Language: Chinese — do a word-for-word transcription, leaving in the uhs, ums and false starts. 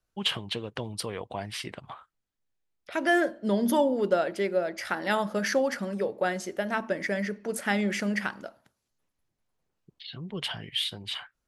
收成这个动作有关系的吗？它跟农作物的这个产量和收成有关系，但它本身是不参与生产的。生不参与生产。